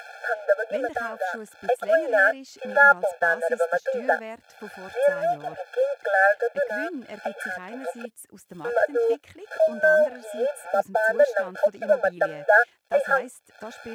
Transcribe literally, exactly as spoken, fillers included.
Wenn der Kauf schon ein bisschen länger her ist, nimmt man als Basis den Steuerwert von vor zehn Jahren. Der Gewinn ergibt sich einerseits aus der Marktentwicklung und andererseits aus dem Zustand der Immobilie. Das heisst, da spielt